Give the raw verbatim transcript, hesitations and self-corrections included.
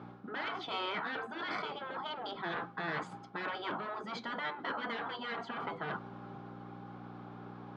بلکه ابزار خیلی مهمی هم است برای آموزش دادن به آدم‌های اطرافتان.